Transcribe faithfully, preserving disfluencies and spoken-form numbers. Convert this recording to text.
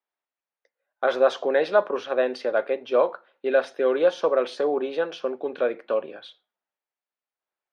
Es desconeix la procedència d'aquest joc i les teories sobre el seu origen són contradictòries.